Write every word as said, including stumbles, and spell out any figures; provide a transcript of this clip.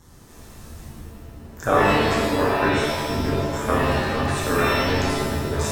Thousands of workers moved from